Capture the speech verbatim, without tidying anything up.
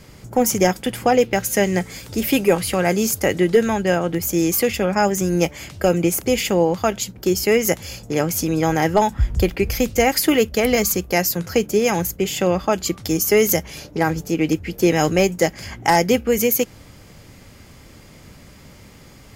Considère toutefois les personnes qui figurent sur la liste de demandeurs de ces social housing comme des special hardship cases. Il a aussi mis en avant quelques critères sous lesquels ces cas sont traités en special hardship cases. Il a invité le député Mohamed à déposer ses